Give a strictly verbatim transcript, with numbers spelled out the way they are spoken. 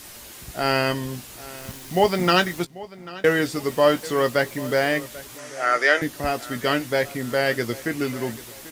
Um, more than ninety percent areas of the boats are a vacuum bag. Uh, the only parts we don't vacuum bag are the fiddly little